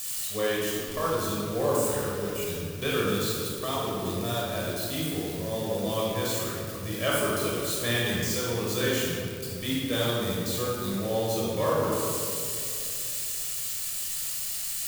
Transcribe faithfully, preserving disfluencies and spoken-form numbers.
waged partisan warfare, which in bitterness has probably not had its equal in all the long history of the efforts of expanding civilization to beat down the encircling walls of barbarism.